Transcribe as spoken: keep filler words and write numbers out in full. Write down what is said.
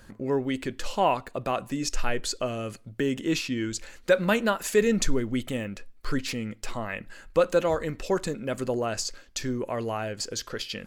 where we could talk about these types of big issues that might not fit into a weekend preaching time, but that are important nevertheless to our lives as Christians.